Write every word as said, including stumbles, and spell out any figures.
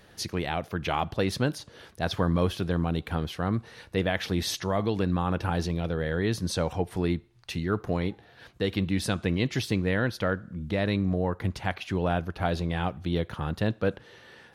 basically out for job placements. That's where most of their money comes from. They've actually struggled in monetizing other areas. And so hopefully, to your point, they can do something interesting there and start getting more contextual advertising out via content. But